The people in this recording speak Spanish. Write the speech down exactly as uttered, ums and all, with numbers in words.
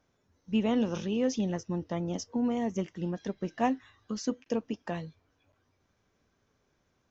Vive en los ríos y en las montañas húmedas del clima tropical o subtropical.